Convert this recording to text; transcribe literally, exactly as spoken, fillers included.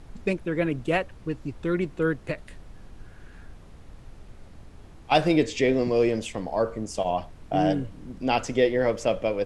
think they're going to get with the thirty-third pick? I think it's Jalen Williams from Arkansas. Uh, mm. Not to get your hopes up, but with